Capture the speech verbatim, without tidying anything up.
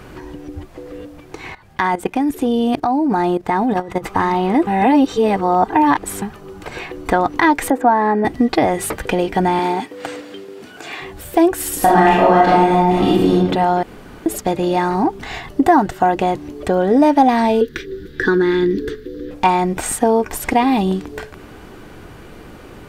As you can see, all my downloaded files are right here for us. To access one, just click on it. Thanks so much for watching. If you enjoyed this video, don't forget to leave a like, comment, and subscribe.